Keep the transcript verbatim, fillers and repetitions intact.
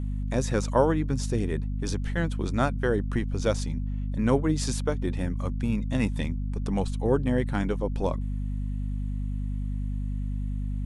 As has already been stated, his appearance was not very prepossessing, and nobody suspected him of being anything but the most ordinary kind of a plug.